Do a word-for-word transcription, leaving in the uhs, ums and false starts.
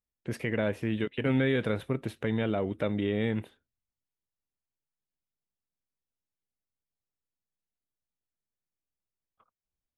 Pues que gracias, si yo quiero un medio de transporte, es para irme a la U también.